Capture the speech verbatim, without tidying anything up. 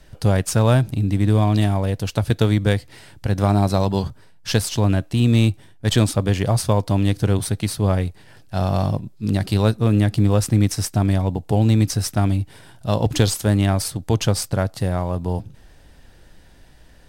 To aj celé individuálne, ale je to štafetový beh pre dvanásť alebo šesťčlenné týmy. Väčšinou sa beží asfaltom, niektoré úseky sú aj uh, nejaký le, nejakými lesnými cestami alebo polnými cestami. Uh, občerstvenia sú počas trate alebo